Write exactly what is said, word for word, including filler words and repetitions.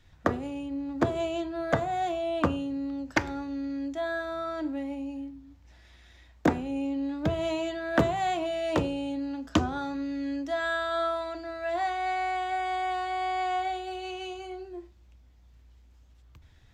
Rain, rain, rain, come down, rain. Rain, rain, rain, come down, rain.